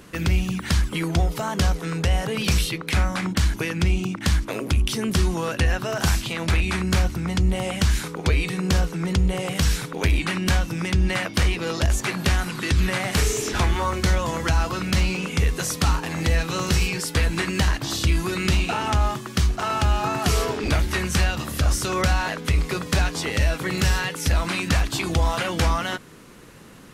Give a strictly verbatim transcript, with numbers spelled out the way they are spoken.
With me, you won't find nothing better. You should come with me, and we can do whatever. I can't wait another minute, wait another minute, wait another minute, baby. Let's get down to business. Come on, girl, ride with me. Hit the spot and never leave. Spend the night, just you and me. Oh, oh, nothing's ever felt so right. Think about you every night. Tell me that you wanna, wanna.